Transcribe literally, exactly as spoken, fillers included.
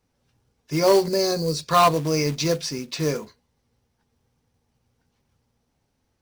The old man was probably a gypsy, too.